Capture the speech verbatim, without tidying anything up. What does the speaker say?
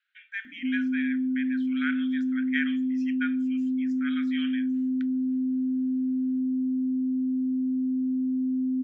Miles de venezolanos y extranjeros visitan sus instalaciones.